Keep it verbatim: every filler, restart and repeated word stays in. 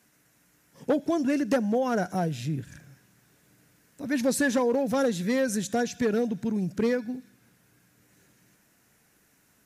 ou quando Ele demora a agir. Talvez você já orou várias vezes, está esperando por um emprego,